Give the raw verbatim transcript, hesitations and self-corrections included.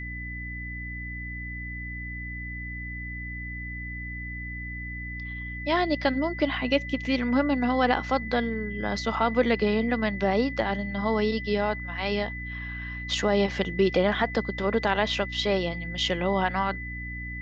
يعني كان ممكن حاجات كتير. المهم ان هو لا، فضل صحابه اللي جايين له من بعيد عن ان هو يجي يقعد معايا شوية في البيت. يعني انا حتى كنت بقوله تعالى اشرب شاي، يعني مش اللي هو هنقعد